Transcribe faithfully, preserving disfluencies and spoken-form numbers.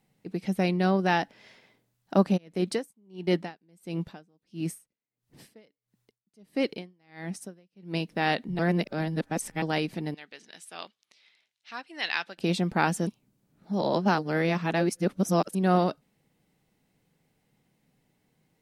because I know that, okay, they just needed that missing puzzle piece fit to fit in there so they could make that in the, in the best of their life and in their business. So having that application process, oh, Valeria, how do I do, you know,